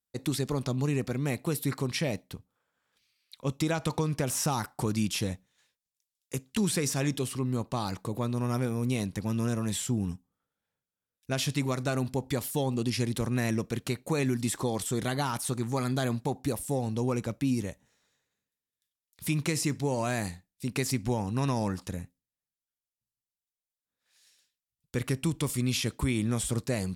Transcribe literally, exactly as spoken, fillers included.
e tu sei pronto a morire per me, questo è il concetto. Ho tirato Conte al sacco, dice, e tu sei salito sul mio palco quando non avevo niente, quando non ero nessuno. Lasciati guardare un po' più a fondo, dice il ritornello, perché è quello il discorso, il ragazzo che vuole andare un po' più a fondo, vuole capire. Finché si può, eh, finché si può, non oltre. Perché tutto finisce qui, il nostro tempo.